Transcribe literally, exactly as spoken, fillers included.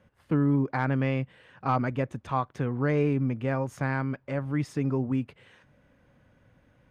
through anime. Um, I get to talk to Ray, Miguel, Sam every single week.